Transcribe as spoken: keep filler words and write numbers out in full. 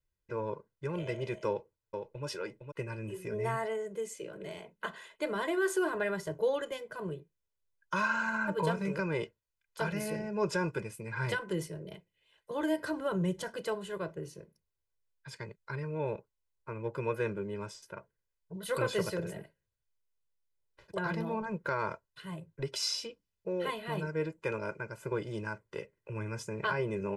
ど、読んでみるえと面白いってなるんですよー、なね。るですよね。あ、でもあれはすごいハマりました。ゴールデンカムイ。多あー、ゴールデンカ分ジャンプムイ。ジャンあプですよね。れもジャンプですね。はい。ジャンプですよね。ゴールデンカムイはめちゃくちゃ面白かったです。確かに。あれも、あの、僕も全部見ました。面白かっ面白かったですね。たですよね。あれもなあの、んか、はい。歴史をはいはい。学べるってのが、なんかすごいいいなって思いましたね。アイあ、ヌの